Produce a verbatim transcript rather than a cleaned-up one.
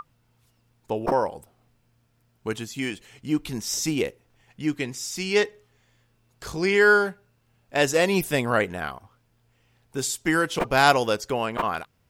the world, which is huge. You can see it. You can see it clear as anything right now. The spiritual battle that's going on.